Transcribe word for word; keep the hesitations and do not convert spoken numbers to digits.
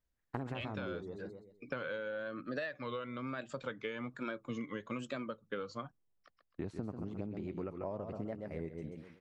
انا مش عارف يعني انت اعمل ايه يعني. انت آه، مضايقك موضوع ان هم الفتره الجايه ممكن ما يكونوش ما يكونوش جنبك وكده، صح؟ لسه ما كانوش جنبي، بقول لك اقرب اتنين ليا في حياتي.